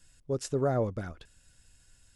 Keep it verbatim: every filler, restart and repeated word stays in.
What's the row about?